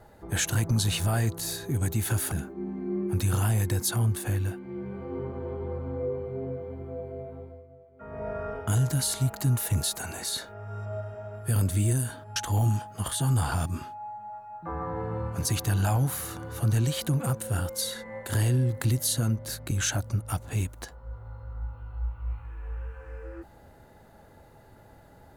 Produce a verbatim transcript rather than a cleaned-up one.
erstrecken sich weit über die Pfäffe und die Reihe der Zaunpfähle. All das liegt in Finsternis, während wir Strom noch Sonne haben und sich der Lauf von der Lichtung abwärts grell glitzernd gen Schatten abhebt.